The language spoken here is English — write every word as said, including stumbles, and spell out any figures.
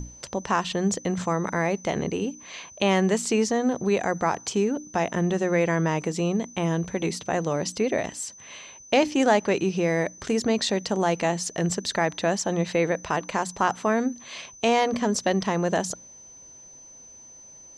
Multiple passions inform our identity. And this season, we are brought to you by Under the Radar magazine and produced by Laura Studeris. If you like what you hear, please make sure to like us and subscribe to us on your favorite podcast platform, and come spend time with us